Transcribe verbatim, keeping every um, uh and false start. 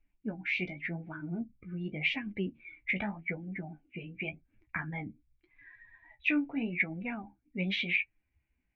永世的君王，如意的上帝，直到永永远远。阿们。尊贵荣耀原是